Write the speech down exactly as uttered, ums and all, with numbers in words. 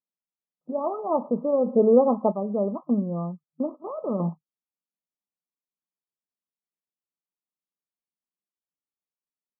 Y ahora sucede que el celular hasta para ir al baño. ¿No es raro?